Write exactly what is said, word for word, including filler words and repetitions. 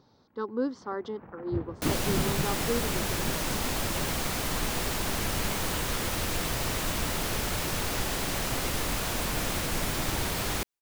Don't move, Sergeant, or you will set your wound off bleeding again.